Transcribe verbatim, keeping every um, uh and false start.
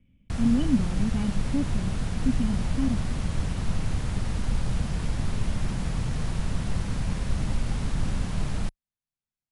On one body rides a corporal who found a photo.